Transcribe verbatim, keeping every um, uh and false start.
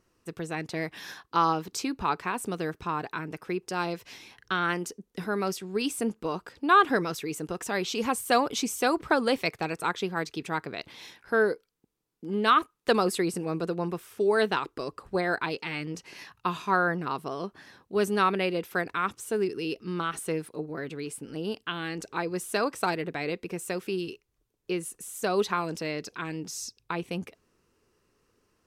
the presenter of two podcasts, Mother of Pod and The Creep Dive, and her most recent book, not her most recent book, sorry, she has so, she's so prolific that it's actually hard to keep track of it. Her, not the most recent one, but the one before that book, Where I End, a horror novel, was nominated for an absolutely massive award recently, and I was so excited about it because Sophie is so talented, and I think